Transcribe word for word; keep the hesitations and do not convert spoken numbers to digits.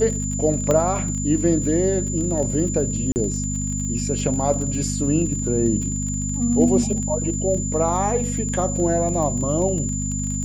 comprar e vender em noventa dias. Isso é chamado de swing trade. Uhum. Ou você pode comprar e ficar com ela na mão